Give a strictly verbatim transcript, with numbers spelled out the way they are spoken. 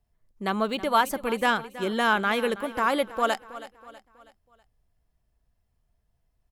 நம்ம வீட்டு வாசப்படிதான் எல்லா நாய்களுக்கும் டாய்லெட் போல.